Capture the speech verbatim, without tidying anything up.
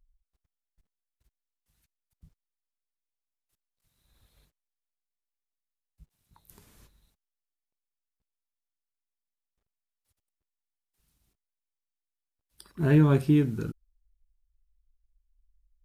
ايوه اكيد.